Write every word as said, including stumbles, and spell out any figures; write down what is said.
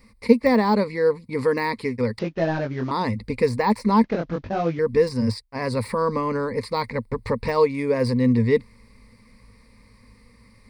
take that out of your, your vernacular, take that out of your mind, because that's not going to propel your business as a firm owner. It's not going to pr- propel you as an individual.